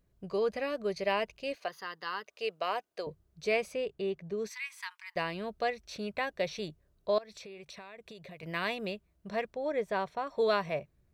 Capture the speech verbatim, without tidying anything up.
गोधरा गुजरात के फसादात के बाद तो, जैसे एक दूसरे संप्रदायों पर छींटाकशी, और छेड़छाड़ की घटनाएं में, भरपूर इज़ाफ़ा हुआ है.